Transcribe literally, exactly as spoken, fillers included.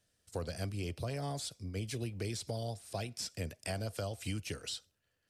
For the N B A playoffs, Major League Baseball, fights, and N F L futures.